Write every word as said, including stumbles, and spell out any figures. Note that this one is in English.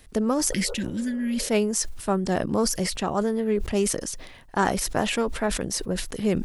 The most extraordinary things from the most extraordinary places are a special preference with him.